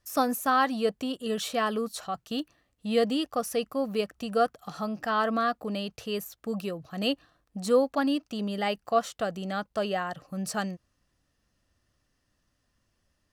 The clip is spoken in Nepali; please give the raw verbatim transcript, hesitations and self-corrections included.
संसार यति ईर्ष्यालु छ कि यदि कसैको व्यक्तिगत अहङ्कारमा कुनै ठेस पुग्यो भने जो पनि तिमीलाई कष्ट दिन तयार हुन्छन्।